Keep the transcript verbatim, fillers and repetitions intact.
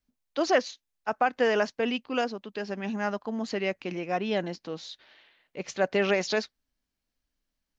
Entonces, aparte de las películas, o tú te has imaginado cómo sería que llegarían estos extraterrestres,